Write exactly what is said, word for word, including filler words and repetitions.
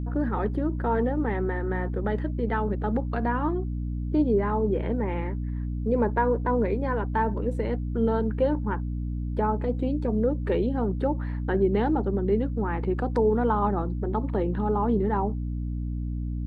cứ hỏi trước coi nếu mà mà mà tụi bay thích đi đâu thì tao book ở đó, chứ gì đâu, dễ mà. Nhưng mà tao tao nghĩ nha là tao vẫn sẽ lên kế hoạch cho cái chuyến trong nước kỹ hơn chút, tại vì nếu mà tụi mình đi nước ngoài thì có tour nó lo rồi, mình đóng tiền thôi, lo gì nữa đâu.